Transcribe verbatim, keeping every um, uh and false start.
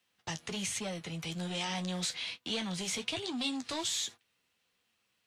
Patricia, de treinta y nueve años. Ella nos dice, ¿qué alimentos